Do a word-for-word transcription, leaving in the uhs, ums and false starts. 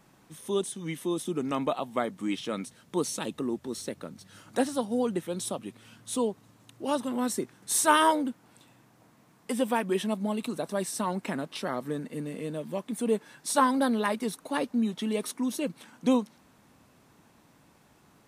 First refers to the number of vibrations per cycle or per second. That is a whole different subject. So, what I was going to want to say, sound is a vibration of molecules. That's why sound cannot travel in, in, in a vacuum. So, the sound and light is quite mutually exclusive. The